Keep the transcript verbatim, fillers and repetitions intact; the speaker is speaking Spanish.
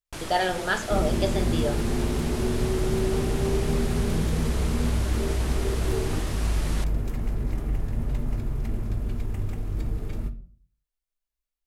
¿Criticar a los demás o en qué sentido?